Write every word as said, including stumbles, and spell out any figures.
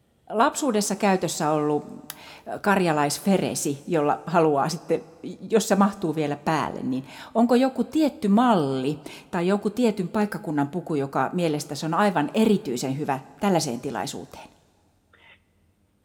Lapsuudessa käytössä ollut karjalaisferesi, jolla haluaa sitten, jos se mahtuu vielä päälle, niin onko joku tietty malli tai joku tietyn paikkakunnan puku, joka mielestäsi on aivan erityisen hyvä tällaiseen tilaisuuteen?